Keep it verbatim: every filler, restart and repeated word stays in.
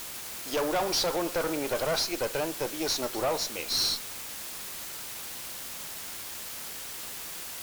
Hi haurà un segon termini de gràcia de trenta dies naturals més.